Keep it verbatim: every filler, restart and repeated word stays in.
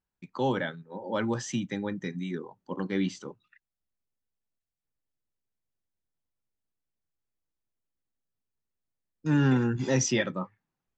que cobran, ¿no? O algo así, tengo entendido, por lo que he visto. Mm, es cierto.